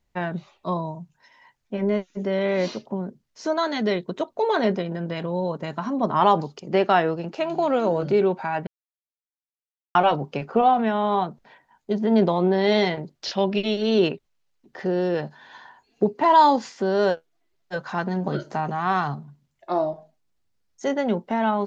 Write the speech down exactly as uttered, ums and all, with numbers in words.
약간, 어, 얘네들 조금 순한 애들 있고 조그만 애들 있는 대로 내가 한번 알아볼게. 내가 여긴 캥거루 음, 어디로 봐야 돼? 알아볼게. 그러면 유진이 너는 저기 그 오페라 하우스 가는 거 음, 있잖아. 어, 시드니 오페라